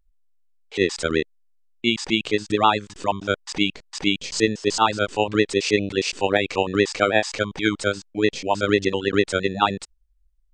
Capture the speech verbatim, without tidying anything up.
History. E-speak is derived from the speak, speech synthesizer for British English for Acorn RISC-O S computers, which was originally written in nineteen